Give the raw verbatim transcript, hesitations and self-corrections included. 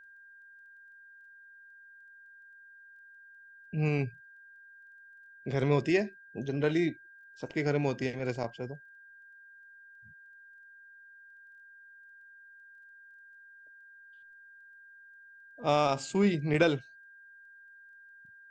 हम्म। घर में होती है जनरली, सबके घर में होती है मेरे हिसाब से तो। आ, सुई, निडल।